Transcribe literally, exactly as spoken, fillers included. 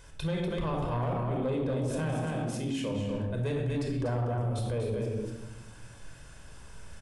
To make the path hard, we laid down sand on the seashore and then knitted down down space.